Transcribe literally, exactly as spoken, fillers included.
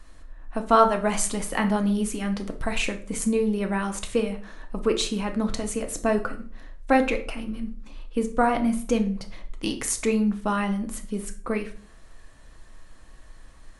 Her father, restless and uneasy under the pressure of this newly aroused fear, of which he had not as yet spoken, Frederick came in, his brightness dimmed by the extreme violence of his grief.